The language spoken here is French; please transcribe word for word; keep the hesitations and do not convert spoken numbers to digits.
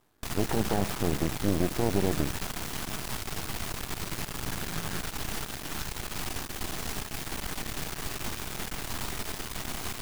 récompenserait de pieds et corps de la bouche.